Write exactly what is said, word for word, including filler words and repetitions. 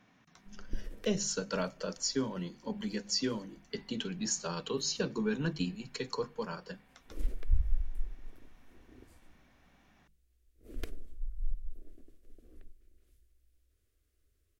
Essa tratta azioni, obbligazioni e titoli di Stato sia governativi che corporate.